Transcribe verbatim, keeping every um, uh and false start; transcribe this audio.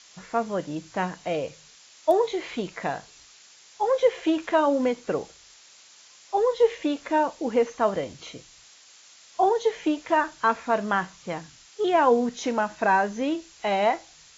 A favorita é: onde fica? Onde fica o metrô? Onde fica o restaurante? Onde fica a farmácia? E a última frase é: